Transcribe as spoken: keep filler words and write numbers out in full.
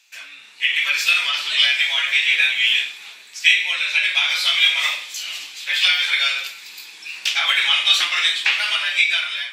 ఎట్టి పరిస్థితుల్లో master plan ని మోడిఫై చేయడానికి వీల్లేదు. స్టేక్ హోల్డర్స్ అంటే భాగస్వాములు మనం, స్పెషల్ ఆఫీసర్ కాదు కాబట్టి మనతో సంప్రదించుకుంటా మన అంగీకారం